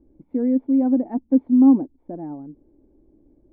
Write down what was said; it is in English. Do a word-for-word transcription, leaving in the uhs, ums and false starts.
seriously of it at this moment," said Alan.